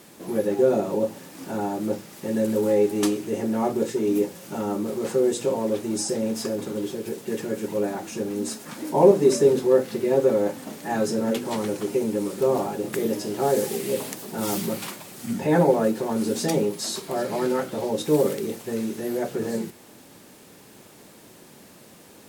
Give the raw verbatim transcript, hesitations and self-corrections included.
where they go. Um, and then the way the, the hymnography um, refers to all of these saints and to the liturg- liturgical actions. All of these things work together as an icon of the kingdom of God in its entirety. Um, panel icons of saints are, are not the whole story. They, they represent